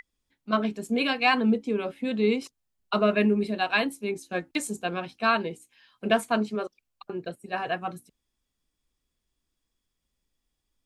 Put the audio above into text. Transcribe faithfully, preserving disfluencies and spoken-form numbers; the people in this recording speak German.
mache ich das mega gerne mit dir oder für dich. Aber wenn du mich ja da reinzwingst, vergiss es, dann mache ich gar nichts. Und das fand ich immer so spannend, dass die da halt einfach das